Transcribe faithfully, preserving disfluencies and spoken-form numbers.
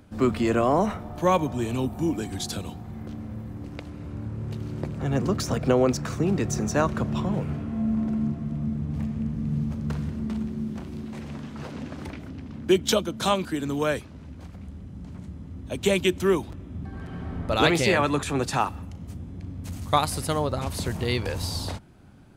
Spooky at all? Probably an old bootlegger's tunnel. And it looks like no one's cleaned it since Al Capone. Big chunk of concrete in the way. I can't get through. But I can. Let me see how it looks from the top. Cross the tunnel with Officer Davis.